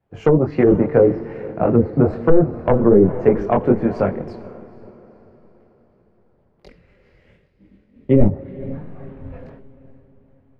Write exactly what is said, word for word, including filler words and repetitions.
I show this here because uh, this, this first upgrade takes up to two seconds. Yeah.